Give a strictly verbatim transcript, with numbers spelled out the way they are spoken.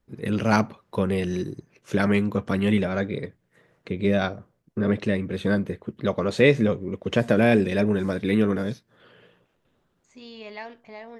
el rap con el flamenco español y la verdad que, que queda una mezcla impresionante. Escu- ¿Lo conocés? ¿Lo, lo escuchaste hablar del, del álbum El Madrileño alguna vez? Sí, el, au- el álbum